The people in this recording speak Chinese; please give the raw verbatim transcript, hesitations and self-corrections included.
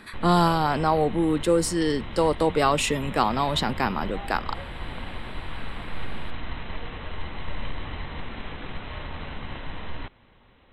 啊，那我不如就是都都不要宣告，那我想干嘛就干嘛。